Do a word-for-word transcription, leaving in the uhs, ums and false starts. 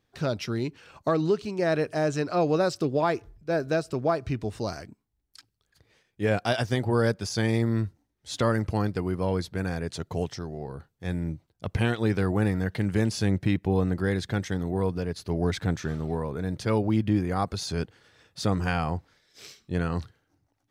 country are looking at it as in, oh, well, that's the white that that's the white people flag. Yeah, I, I think we're at the same starting point that we've always been at. It's a culture war, and apparently they're winning. They're convincing people in the greatest country in the world that it's the worst country in the world. And until we do the opposite somehow, you know.